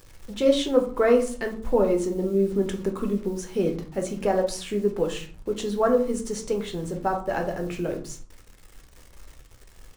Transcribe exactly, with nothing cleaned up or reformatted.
Suggestion of grace and poise in the movement of the Khulibul's head as he gallops through the bush, which is one of his distinctions above the other antelopes.